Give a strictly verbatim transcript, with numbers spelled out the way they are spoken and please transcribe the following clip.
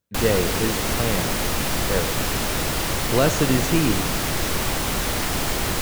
day his plan perish. Blessed is he